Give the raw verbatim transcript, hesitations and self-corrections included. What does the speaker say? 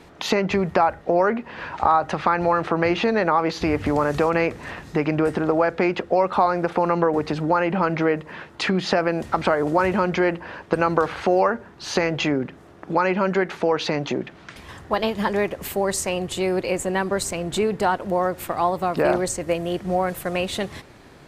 sanju dot org uh, to find more information. And obviously, if you want to donate, they can do it through the webpage or calling the phone number, which is one eight hundred two seven. I'm sorry, one eight hundred the number four Saint Jude. one eight hundred four Saint Jude. one eight hundred four Saint Jude is the number, sanju dot org, for all of our yeah. viewers if they need more information.